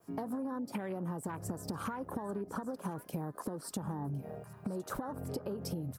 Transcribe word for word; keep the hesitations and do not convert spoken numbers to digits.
Every Ontarian has access to high-quality public health care close to home. May twelfth to eighteenth,